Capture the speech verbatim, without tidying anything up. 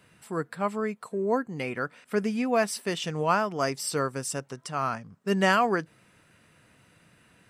recovery coordinator for the U S Fish and Wildlife Service at the time. The now retired